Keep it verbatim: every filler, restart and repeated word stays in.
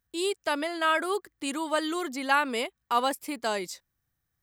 ई तमिलनाडुक तिरुवल्लुर जिलामे अवस्थित अछि।